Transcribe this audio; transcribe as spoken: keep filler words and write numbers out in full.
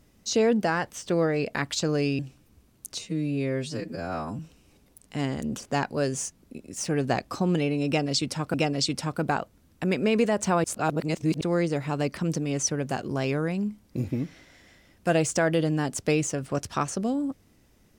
Shared that story actually two years ago. And that was sort of that culminating again as you talk again as you talk about. I mean, maybe that's how I started looking at these stories, or how they come to me as sort of that layering. Mm-hmm. But I started in that space of what's possible.